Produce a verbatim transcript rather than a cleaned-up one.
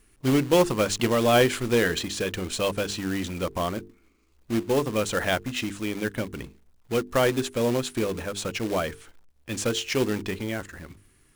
We would both of us give our lives for theirs, he said to himself as he reasoned upon it. We both of us are happy chiefly in their company. What pride this fellow must feel to have such a wife, and such children taking after him.